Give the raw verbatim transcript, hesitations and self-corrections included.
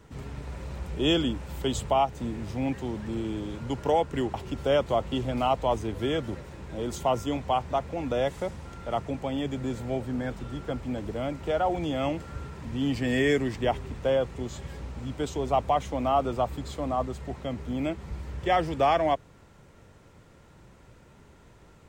Ele fez parte, junto de, do próprio arquiteto aqui, Renato Azevedo, eles faziam parte da Condeca, que era a Companhia de Desenvolvimento de Campina Grande, que era a união de engenheiros, de arquitetos, de pessoas apaixonadas, aficionadas por Campina, que ajudaram a